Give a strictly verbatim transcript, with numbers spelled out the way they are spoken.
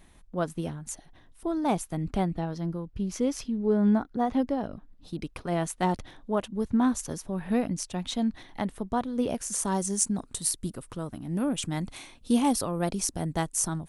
was the answer. For less than ten thousand gold pieces he will not let her go. He declares that, what with masters for her instruction, and for bodily exercises, not to speak of clothing and nourishment, he has already spent that sum of